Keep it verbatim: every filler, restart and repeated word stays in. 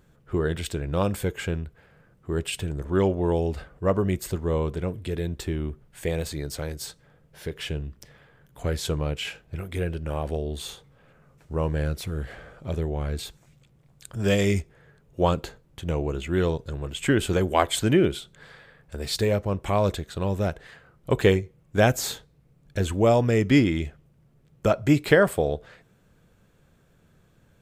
who are interested in nonfiction, who are interested in the real world. Rubber meets the road. They don't get into fantasy and science fiction quite so much. They don't get into novels, romance, or otherwise. They want to know what is real and what is true, so they watch the news, and they stay up on politics and all that. Okay, that's as well may be, but be careful.